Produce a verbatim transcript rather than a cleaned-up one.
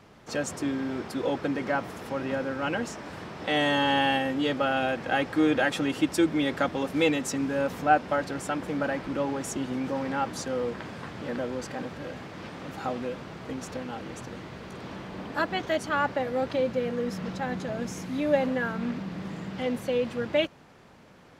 just to, to open the gap for the other runners. And yeah, but I could actually, he took me a couple of minutes in the flat parts or something, but I could always see him going up. So yeah, that was kind of, the, of how the things turned out yesterday. Up at the top at Roque de los Muchachos, you and, um, and Sage were basically